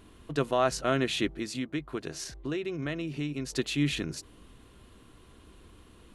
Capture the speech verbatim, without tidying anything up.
Device ownership is ubiquitous, leading many H I institutions